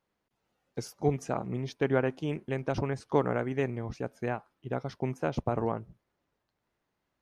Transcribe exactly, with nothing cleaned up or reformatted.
Hezkuntza Ministerioarekin lehentasunezko norabidea negoziatzea, irakaskuntza esparruan.